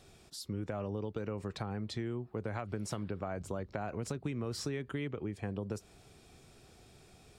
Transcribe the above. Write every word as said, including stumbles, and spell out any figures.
smooth out a little bit over time too, where there have been some divides like that, where it's like we mostly agree, but we've handled this